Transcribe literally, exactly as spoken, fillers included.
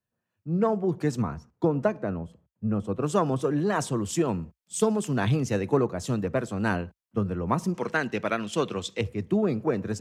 No busques más. Contáctanos. Nosotros somos la solución. Somos una agencia de colocación de personal donde lo más importante para nosotros es que tú encuentres